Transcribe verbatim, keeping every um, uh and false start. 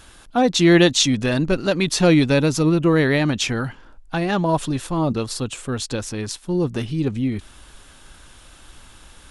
I jeered at you then, but let me tell you that as a literary amateur, I am awfully fond of such first essays, full of the heat of youth.